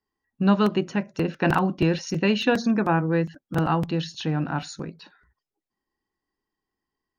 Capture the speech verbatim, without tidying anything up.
Nofel ditectif gan awdur sydd eisoes yn gyfarwydd fel awdur straeon arswyd.